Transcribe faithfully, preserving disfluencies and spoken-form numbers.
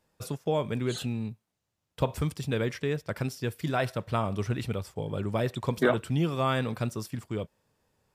so vor, wenn du jetzt ein Top fünfzig in der Welt stehst, da kannst du dir viel leichter planen. So stelle ich mir das vor, weil du weißt, du kommst ja. in alle Turniere rein und kannst das viel früher.